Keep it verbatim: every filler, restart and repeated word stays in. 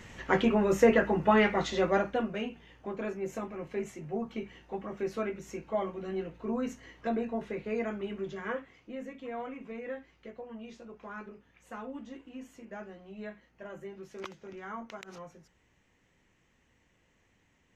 Aqui com você que acompanha a partir de agora também com transmissão pelo Facebook, com o professor e psicólogo Danilo Cruz, também com Ferreira, membro de A A, e Ezequiel Oliveira, que é colunista do quadro Saúde e Cidadania, trazendo o seu editorial para a nossa discussão.